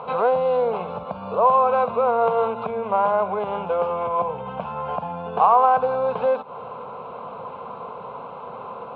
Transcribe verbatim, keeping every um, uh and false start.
Rain, Lord, I've run to my window. All I do is just